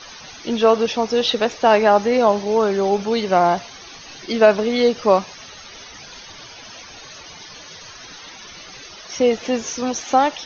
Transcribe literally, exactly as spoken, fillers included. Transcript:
une genre de chanteuse, je sais pas si t'as regardé, en gros le robot il va il va vriller quoi. C'est saison cinq.